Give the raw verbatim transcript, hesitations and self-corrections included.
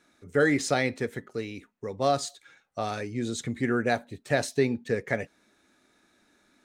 very scientifically robust, uh, uses computer adaptive testing to kind of